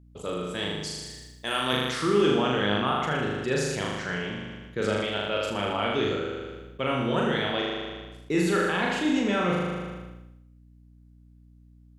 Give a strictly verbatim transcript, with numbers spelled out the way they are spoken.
with other things. And I'm like truly wondering, I'm not trying to discount training, because I mean, that's my livelihood, but I'm wondering, I'm like, is there actually the amount of